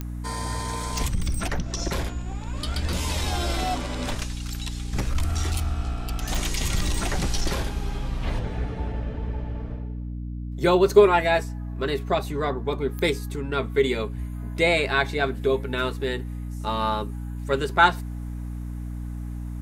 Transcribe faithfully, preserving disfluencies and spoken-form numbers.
Yo, what's going on, guys? My name is Prophecy Robert. Welcome your faces to another video. Today, I actually have a dope announcement. Um, for this past